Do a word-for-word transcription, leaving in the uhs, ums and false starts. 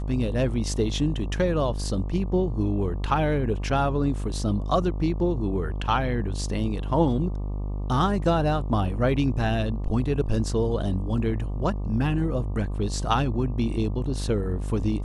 stopping at every station to trade off some people who were tired of traveling for some other people who were tired of staying at home, I got out my writing pad, pointed a pencil, and wondered what manner of breakfast I would be able to serve for the